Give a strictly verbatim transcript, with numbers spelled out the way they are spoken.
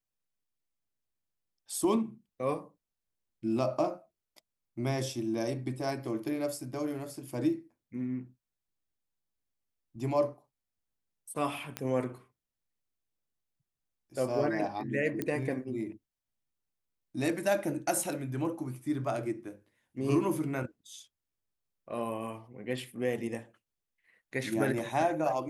سون. اه. لا. ماشي، اللعيب بتاعي انت قلت لي نفس الدوري ونفس الفريق. مم. دي ماركو. صح، دي ماركو. طب وانا سهلة يا عم. اللعيب بتاعي اتنين كان مين؟ اتنين. اللعيب بتاعك كان اسهل من دي ماركو بكتير بقى جدا. برونو مين؟ فرنانديز. اه، ما جاش في بالي ده. جاش في بالي يعني خالص. حاجة